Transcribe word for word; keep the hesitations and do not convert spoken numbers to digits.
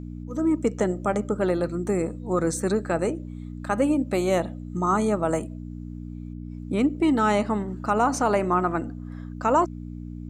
புதுமைப்பித்தன் படைப்புகளிலிருந்து ஒரு சிறுகதை. கதையின் பெயர் மாயவலை. என் பி நாயகம் கலாசாலை மாணவன். கலா